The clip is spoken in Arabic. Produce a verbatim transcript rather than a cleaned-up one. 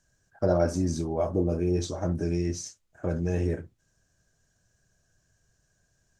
احمد عبد العزيز وعبد الله غيث وحمد غيث، احمد ماهر.